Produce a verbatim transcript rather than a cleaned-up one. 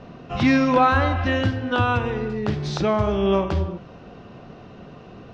You white the night so long.